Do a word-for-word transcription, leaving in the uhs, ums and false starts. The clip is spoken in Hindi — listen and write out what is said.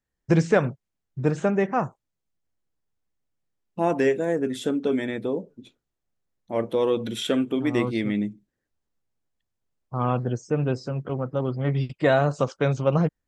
दृश्यम। दृश्यम देखा? हाँ देखा है दृश्यम तो मैंने तो। और तो और दृश्यम टू भी हाँ देखी है उसमें। मैंने। हाँ दृश्यम, दृश्यम तो मतलब उसमें भी क्या सस्पेंस बना